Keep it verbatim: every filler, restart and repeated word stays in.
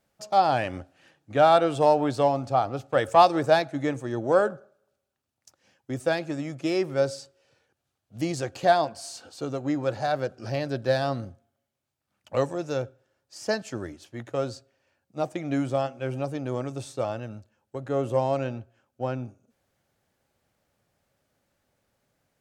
time. God is always on time. Let's pray. Father, we thank you again for your word. We thank you that you gave us these accounts so that we would have it handed down over the centuries, because nothing new's on, there's nothing new under the sun, and what goes on in one